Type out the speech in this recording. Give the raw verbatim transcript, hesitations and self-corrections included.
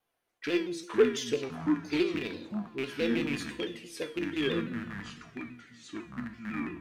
James Crenshaw cloning was then in his twenty-second year.